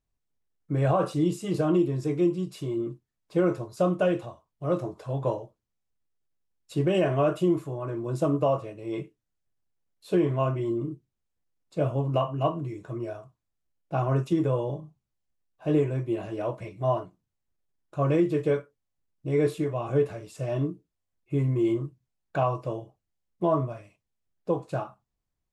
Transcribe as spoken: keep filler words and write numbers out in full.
未開始思想呢段聖經之前，只要同心低頭，我都同禱告。慈悲人我嘅天父，我哋滿心多謝你。雖然外面即係好立立亂咁樣，但我哋知道喺你裏邊係有平安。求你藉着你嘅說話去提醒、勸勉、教導、安慰、督責，